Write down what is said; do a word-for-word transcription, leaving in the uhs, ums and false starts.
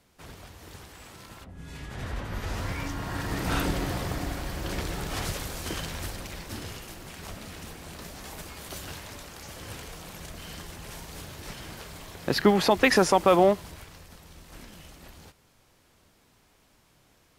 Est-ce que vous sentez que ça sent pas bon?